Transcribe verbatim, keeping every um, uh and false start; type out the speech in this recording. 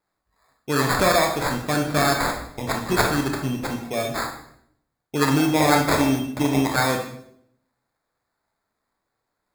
We're going to start off with some fun facts and some history between the two clubs. We're going to move on to giving out